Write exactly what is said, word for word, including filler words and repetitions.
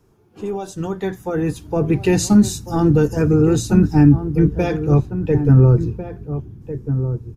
He was noted for his publications on the evolution and impact of technology.